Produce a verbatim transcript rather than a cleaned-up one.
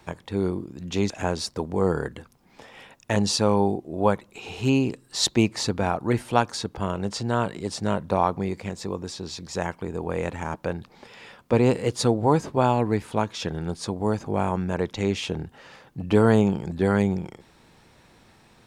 back to Jesus as the Word. And so what he speaks about, reflects upon, it's not it's not dogma. You can't say, well, this is exactly the way it happened. But it, it's a worthwhile reflection, and it's a worthwhile meditation during during